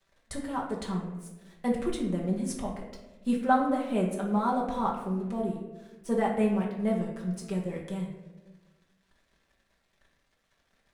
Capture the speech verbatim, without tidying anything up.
took out the tongues, and putting them in his pocket, he flung the heads a mile apart from the body, so that they might never come together again.